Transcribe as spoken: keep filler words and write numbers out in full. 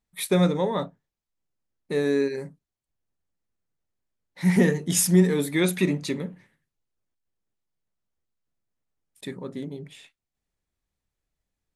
Kuş demedim ama e, ismin Özgü Özpirinççi mi? Tüh, o değil miymiş?